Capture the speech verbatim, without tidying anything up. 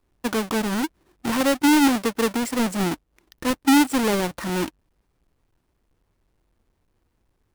सागगरा भारतनि मध्य प्रदेश रायजोनि काटनी जिल्लायाव थानाय